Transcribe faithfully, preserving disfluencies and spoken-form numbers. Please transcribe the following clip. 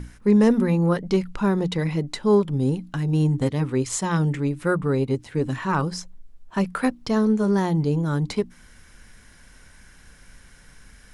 Remembering what Dick Parmiter had told me, I mean that every sound reverberated through the house, I crept down the landing on tip